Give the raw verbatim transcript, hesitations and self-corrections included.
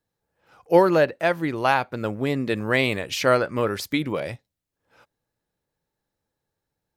or led every lap in the wind and rain at Charlotte Motor Speedway,